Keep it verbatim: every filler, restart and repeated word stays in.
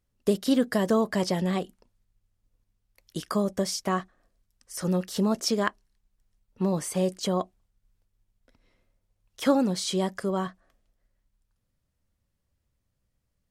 できるかどうかじゃない。行こうとしたその気持ちがもう成長。今日の主役は